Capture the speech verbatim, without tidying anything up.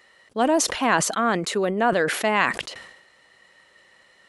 Let us pass on to another fact.